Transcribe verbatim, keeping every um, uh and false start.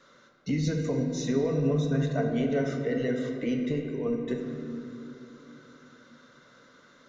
Diese Funktion muss nicht an jeder Stelle stetig und